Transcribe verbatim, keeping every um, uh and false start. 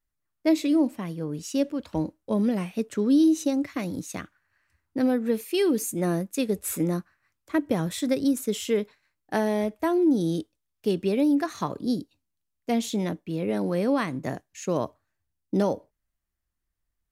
但是用法有一些不同，我们来逐一先看一下。那么 refuse 呢，这个词呢，它表示的意思是，呃，当你给别人一个好意，但是呢，别人委婉的说 no。